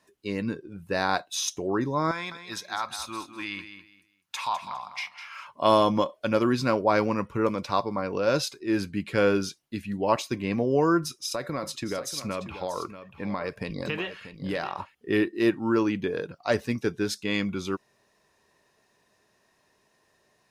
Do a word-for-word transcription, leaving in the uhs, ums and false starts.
in that storyline is absolutely top notch. Um, another reason why I want to put it on the top of my list is because if you watch the Game Awards, Psychonauts two got Psychonauts snubbed two got hard, snubbed in my opinion. Did it? Yeah, it, it really did. I think that this game deserves